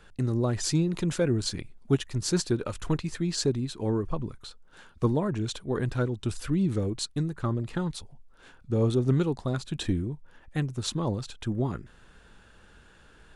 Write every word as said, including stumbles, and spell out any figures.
In the Lycian Confederacy, which consisted of twenty-three cities or republics, the largest were entitled to three votes in the Common Council, those of the middle class to two, and the smallest to one.